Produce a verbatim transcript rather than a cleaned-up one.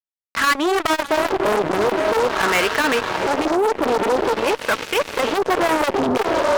स्थानीय भाषा और यूरोप को अमेरिका में अभिनय खरीदने के लिए सबसे सही जगह होती है।